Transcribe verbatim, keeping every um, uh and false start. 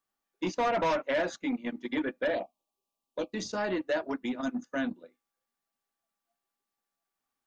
He thought about asking him to give it back, but decided that would be unfriendly.